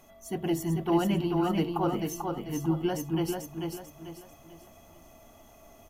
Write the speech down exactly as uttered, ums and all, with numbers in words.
se presentó en el libro de Codex de Douglas Preston.